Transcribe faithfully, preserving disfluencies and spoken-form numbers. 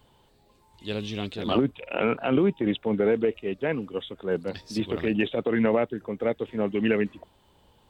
Gliela gira anche a, lui, a, a lui ti risponderebbe che è già in un grosso club, eh, visto che gli è stato rinnovato il contratto fino al duemilaventiquattro.